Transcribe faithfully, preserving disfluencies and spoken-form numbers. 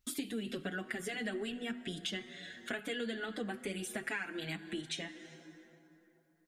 sostituito per l'occasione da Winnie Appice, fratello del noto batterista Carmine Appice.